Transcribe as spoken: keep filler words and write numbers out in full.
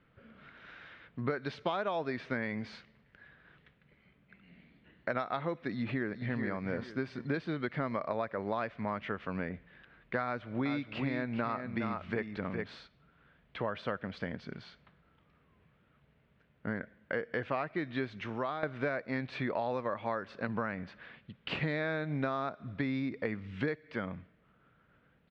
But despite all these things, and I, I hope that you hear you hear me on this. This this has become a, a, like a life mantra for me. Guys, we, Guys, we cannot, cannot be victims be vic- to our circumstances. I mean, if I could just drive that into all of our hearts and brains, you cannot be a victim